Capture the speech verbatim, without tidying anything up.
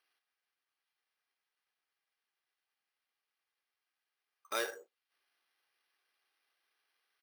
Aí